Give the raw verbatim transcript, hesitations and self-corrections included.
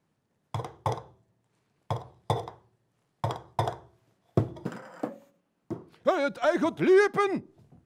Het ei gaat lopen.